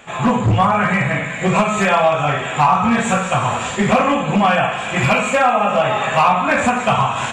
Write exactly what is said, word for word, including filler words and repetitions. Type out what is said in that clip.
रुख घुमा रहे हैं, उधर से आवाज आई, आपने सच कहा। इधर रुख घुमाया, इधर से आवाज आई, आपने सच कहा।